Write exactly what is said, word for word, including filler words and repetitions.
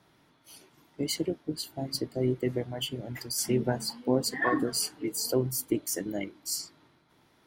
Eusebius finds retaliated by marching onto Seba's poor supporters with stone sticks and knives.